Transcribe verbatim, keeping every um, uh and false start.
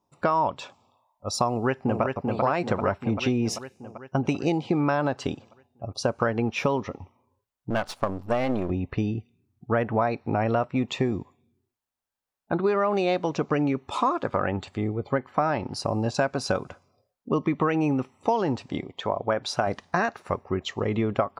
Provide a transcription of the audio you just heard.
God, a song written about the plight of refugees and the inhumanity of separating children. And that's from their new E P, Red, White, and I Love You Too. And we were only able to bring you part of our interview with Rick Fiennes on this episode. We'll be bringing the full interview to our website at folk roots radio dot